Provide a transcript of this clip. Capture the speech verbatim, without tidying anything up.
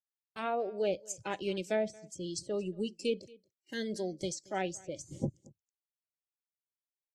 our wits at university so we could handle this crisis.